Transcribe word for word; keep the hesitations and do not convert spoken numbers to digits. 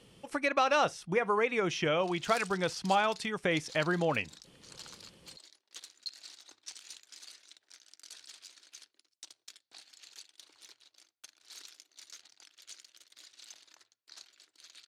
Don't forget about us. We have a radio show. We try to bring a smile to your face every morning.